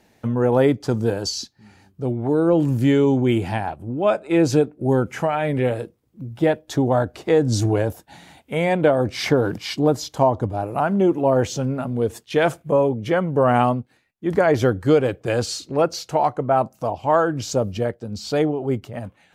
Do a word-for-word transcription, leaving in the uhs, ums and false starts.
relate to this, the worldview we have. What is it we're trying to get to our kids with and our church? Let's talk about it. I'm Newt Larson. I'm with Jeff Bogue, Jim Brown. You guys are good at this. Let's talk about the hard subject and say what we can.